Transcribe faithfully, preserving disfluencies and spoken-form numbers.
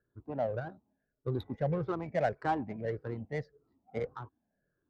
Elaborar, donde escuchamos no solamente al alcalde y a diferentes eh,